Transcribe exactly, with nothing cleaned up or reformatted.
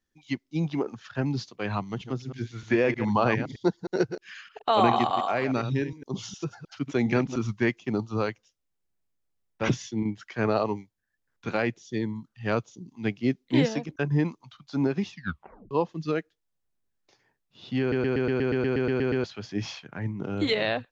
irgendjemanden Fremdes dabei haben. Manchmal sind wir sehr gemein. Und dann geht die einer hin und tut sein ganzes Deck hin und sagt, das sind, keine Ahnung, dreizehn Herzen. Und der geht, nächste yeah. geht dann hin und tut so eine richtige drauf und sagt, hier, was weiß ich, ein, äh, yeah.